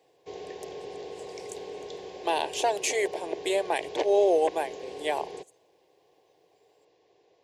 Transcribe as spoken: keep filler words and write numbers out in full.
马上去旁边买托我买的药